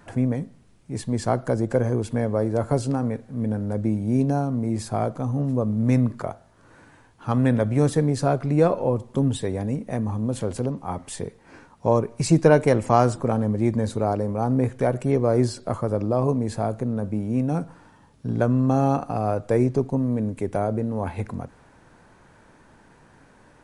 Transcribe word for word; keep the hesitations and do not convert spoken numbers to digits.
आठवीं में इस मीसाक का जिक्र है, उसमें वाइज़ा ख़ज़ना मिनन नबिय्यीना मीसाकहुम व मिनका, हमने नबियों से मीसाक लिया और तुमसे, यानी ए मोहम्मद सल्लल्लाहु अलैहि वसल्लम आपसे। और इसी तरह के अल्फाज कुरान मजीद ने सूरह आल इमरान में इख्तियार किए, वाइज़ अख़ज़ल्लाहु मीसाकन नबिय्यीना लम्मा आतैतुकुम मिन किताबिन व हिकमत।